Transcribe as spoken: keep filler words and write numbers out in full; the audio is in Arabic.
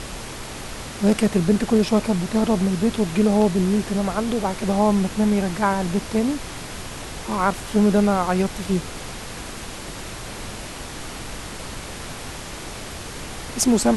وهي كانت البنت كل شويه كانت بتهرب من البيت وتجيله هو بالليل تنام عنده، وبعد كده هو اما تنام يرجعها على البيت تاني. عارف الفيلم ده انا عيطت فيه، اسمه سام